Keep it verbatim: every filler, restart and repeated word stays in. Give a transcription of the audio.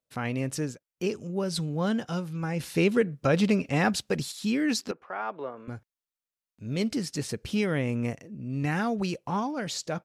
finances. It was one of my favorite budgeting apps, but here's the problem. Mint is disappearing. Now we all are stuck